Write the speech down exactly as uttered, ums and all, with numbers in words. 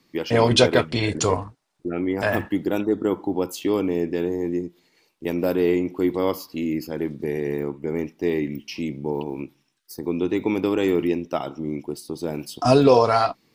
piace E ho già andare a vedere. capito. La mia Eh. più grande preoccupazione de- di, di andare in quei posti sarebbe ovviamente il cibo. Secondo te come dovrei orientarmi in questo senso? Allora,